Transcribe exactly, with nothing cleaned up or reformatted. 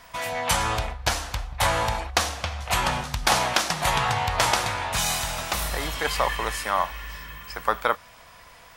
Aí o pessoal falou assim, ó, você pode